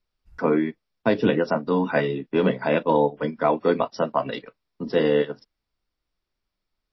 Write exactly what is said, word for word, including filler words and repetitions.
佢批出嚟嗰陣都係表明係一個永久居民身份嚟嘅，即係